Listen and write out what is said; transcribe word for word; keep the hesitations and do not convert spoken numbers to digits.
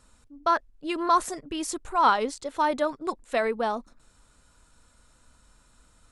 But you mustn't be surprised if I don't look very well.